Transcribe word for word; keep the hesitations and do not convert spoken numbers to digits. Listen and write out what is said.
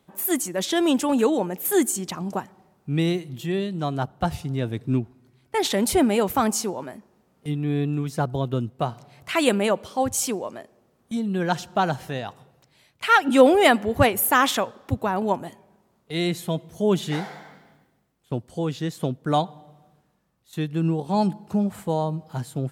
自己的生命中由我们自己掌管。Mais Dieu n'en a pas fini avec nous. 但神却没有放弃我们。Il ne nous abandonne pas. 他也没有抛弃我们。Il ne lâche pas l'affaire. 他永远不会撒手不管我们。Et son projet, son projet, son plan, c'est de nous rendre conformes à son